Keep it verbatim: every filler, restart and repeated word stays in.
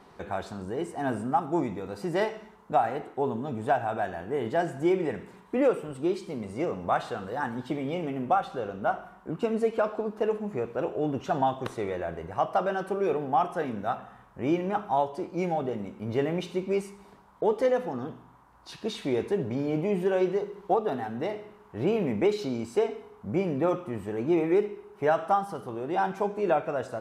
karşınızdayız. En azından bu videoda size gayet olumlu, güzel haberler vereceğiz diyebilirim. Biliyorsunuz geçtiğimiz yılın başlarında, yani iki bin yirminin başlarında ülkemizdeki akıllı telefon fiyatları oldukça makul seviyelerdeydi. Hatta ben hatırlıyorum, Mart ayında Realme altı i modelini incelemiştik biz. O telefonun çıkış fiyatı bin yedi yüz liraydı. O dönemde Realme beş i ise bin dört yüz lira gibi bir fiyattan satılıyordu. Yani çok değil arkadaşlar.